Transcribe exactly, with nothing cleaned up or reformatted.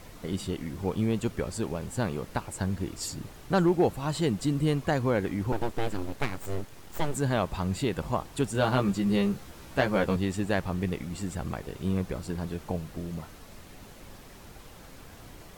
一些渔获，因为就表示晚上有大餐可以吃。那如果发现今天带回来的渔获都非常的大只，甚至还有螃蟹的话，就知道他们今天带回来的东西是在旁边的鱼市场买的，因为表示他就公估嘛。